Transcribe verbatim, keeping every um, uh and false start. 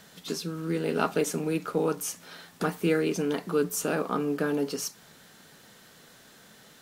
which is really lovely, some weird chords. My theory isn't that good, so I'm going to just